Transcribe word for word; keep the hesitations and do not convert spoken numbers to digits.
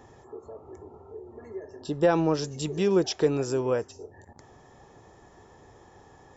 тебя может дебилочкой называть